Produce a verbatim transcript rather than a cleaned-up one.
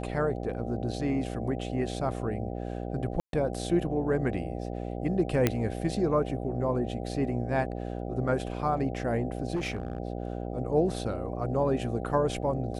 character of the disease from which he is suffering and to point out suitable remedies, indicating a physiological knowledge exceeding that of the most highly trained physicians, and also a knowledge of the correspondence